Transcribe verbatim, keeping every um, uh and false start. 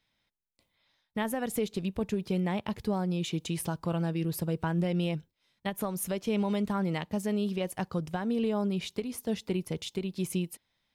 Na záver si ešte vypočujte najaktuálnejšie čísla koronavírusovej pandémie. Na celom svete je momentálne nakazených viac ako dva milióny štyristoštyridsaťštyri tisíc